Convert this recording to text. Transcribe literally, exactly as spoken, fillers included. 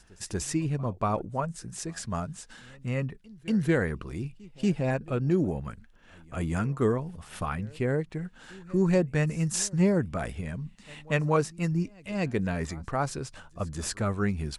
to see him about once in six months, and invariably he had a new woman, a young girl of fine character, who had been ensnared by him and was in the agonizing process of discovering his